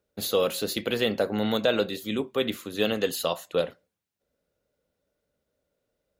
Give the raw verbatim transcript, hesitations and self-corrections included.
source si presenta come un modello di sviluppo e diffusione del software.